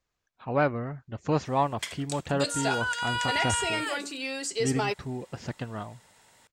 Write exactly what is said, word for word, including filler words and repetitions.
However, the first round of chemotherapy was unsuccessful, the next thing I'm going to use is leading my... to a second round.